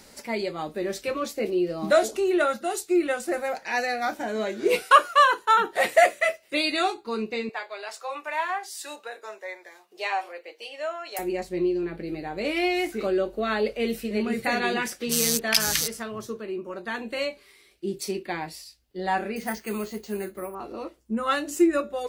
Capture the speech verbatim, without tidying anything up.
que ha llevado, pero es que hemos tenido... Dos kilos, dos kilos he adelgazado allí. Pero contenta con las compras. Súper contenta. Ya has repetido, ya habías venido una primera vez, sí. Con lo cual el fidelizar a las clientas es algo súper importante. Y chicas, las risas que hemos hecho en el probador no han sido pocas.